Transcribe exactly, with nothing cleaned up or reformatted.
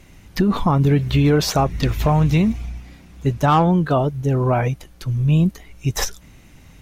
Two hundred years after founding, the Dawn got the right to mint its